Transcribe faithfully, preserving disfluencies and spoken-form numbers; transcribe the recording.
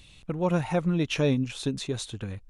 But what a heavenly change since yesterday!